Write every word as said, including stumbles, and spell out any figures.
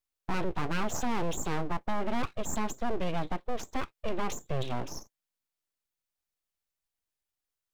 Planta baixa amb sòl de pedra i sostre amb bigues de fusta i dos pisos.